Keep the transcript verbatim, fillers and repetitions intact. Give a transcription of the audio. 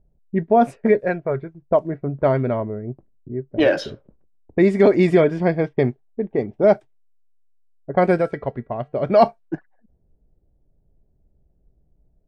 You bought second info just to stop me from diamond armoring. You yes. Please go easy on this first game. Good game, sir. I can't tell if that's a copy pasta or not.